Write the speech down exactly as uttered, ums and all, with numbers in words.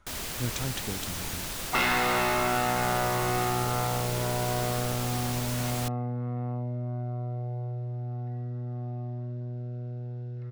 No time to go to heaven.